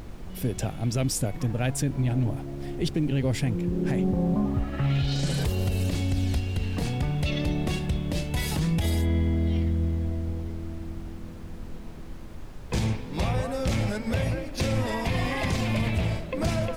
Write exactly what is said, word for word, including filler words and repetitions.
Filter am Samstag, den dreizehnten Januar. Ich bin Gregor Schenk. Hi.